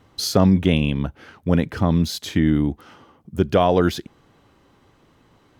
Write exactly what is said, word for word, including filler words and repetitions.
sum game when it comes to the dollars